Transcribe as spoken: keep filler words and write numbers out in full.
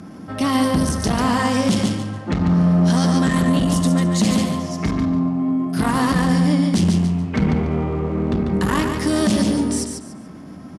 Callous diet, hug my knees to my chest, cry. I couldn't